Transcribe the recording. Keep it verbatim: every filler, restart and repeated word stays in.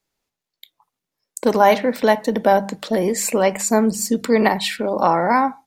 The light reflected about the place like some supernatural aura.